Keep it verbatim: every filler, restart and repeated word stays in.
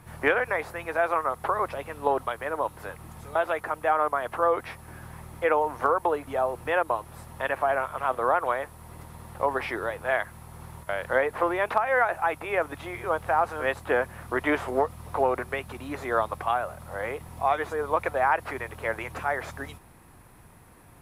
The other nice thing is as on an approach, I can load my minimums in. So as I come down on my approach, it'll verbally yell minimums. And if I don't have the runway, overshoot right there. Right. Right. So the entire idea of the G one thousand is to reduce workload and make it easier on the pilot, right? Obviously, look at the attitude indicator, the entire screen.